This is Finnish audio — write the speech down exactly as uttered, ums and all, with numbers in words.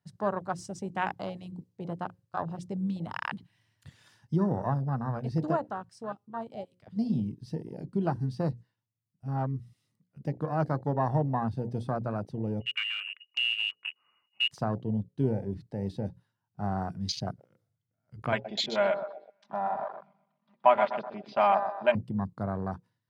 porukassa sitä ei niin kuin pidetä kauheasti minään. Joo, aivan, aivan. Niin tuetaanko sua vai eikö? Niin, se, kyllähän se, ähm, teikö aika kova homma on se, että jos ajatellaan, että sulla on jo sautunut työyhteisö, ää, missä kaikki syö ää, pakastepizzaa lenkkimakkaralla